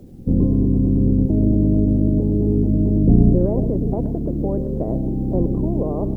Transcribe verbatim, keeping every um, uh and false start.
The renters exit the Ford Express and cool off